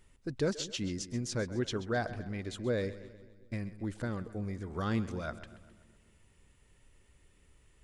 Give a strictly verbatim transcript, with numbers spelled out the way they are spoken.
the dust cheese inside which a rat had made his way, and we found only the rind left.